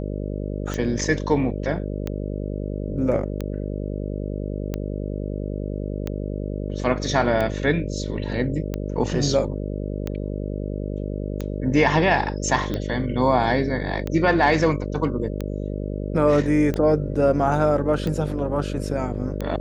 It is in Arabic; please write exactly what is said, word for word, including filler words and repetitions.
في السيت كوم وبتاع؟ لا. متفرجتش على فريندز والحاجات دي؟ اوفيس؟ لا. دي حاجة سهلة، فاهم؟ اللي هو عايزة دي بقى اللي عايزة وانت بتاكل بجد. اه دي تقعد معاها أربعة وعشرين ساعة في ال أربعة وعشرين ساعة، فاهم؟